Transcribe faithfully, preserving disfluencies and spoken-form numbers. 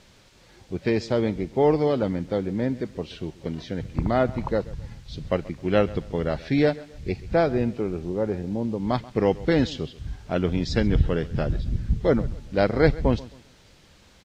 Ustedes saben que Córdoba, lamentablemente, por sus condiciones climáticas, su particular topografía, está dentro de los lugares del mundo más propensos a los incendios forestales. Bueno, la responsabilidad